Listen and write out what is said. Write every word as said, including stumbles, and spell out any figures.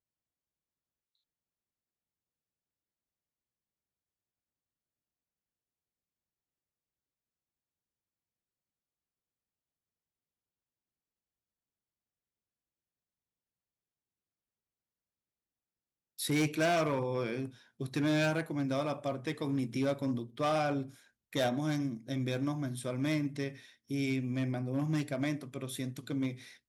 Sí, claro. eh, Usted me había recomendado la parte cognitiva conductual, quedamos en, en vernos mensualmente y me mandó unos medicamentos, pero siento que me